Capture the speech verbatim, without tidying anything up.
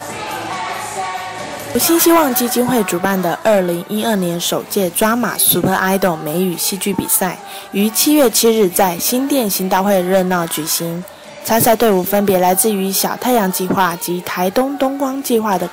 新希望基金会主办的二零一二年首届抓马 Super Idol 美语戏剧比赛于七月七日在新店新大会热闹举行。参赛队伍分别来自于小太阳计划及台东东光计划的